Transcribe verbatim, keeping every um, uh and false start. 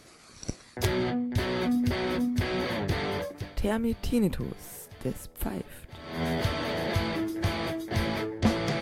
Termitinitus, das pfeift.